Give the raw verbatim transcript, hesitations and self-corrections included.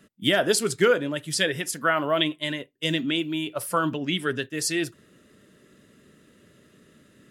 yeah, this was good. And like you said, it hits the ground running, and it and it made me a firm believer that this is